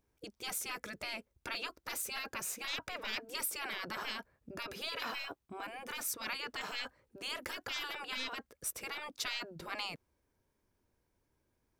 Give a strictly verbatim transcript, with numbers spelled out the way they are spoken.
इत्यस्य कृते प्रयुक्तस्य कस्यापि वाद्यस्य नादः गभीरः मन्द्रस्वरयुतः दीर्घकालं यावत् स्थिरं च ध्वनेत्।